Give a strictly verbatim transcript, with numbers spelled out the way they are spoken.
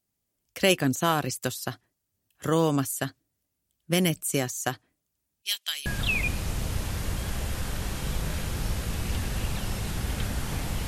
Kreikan saaristossa, Roomassa, Venetsiassa ja tai...